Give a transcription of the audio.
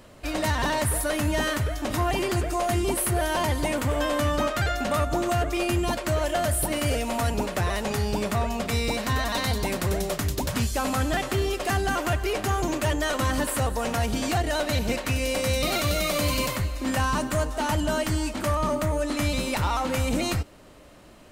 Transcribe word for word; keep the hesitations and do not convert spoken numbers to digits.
सैया भइल कोई साल हो बबुआ बिना तोरो से मन बानी हम बेहाल हो टीका मन टीका लहटी कंगनवा सब नहीं रवे के लागो तालई को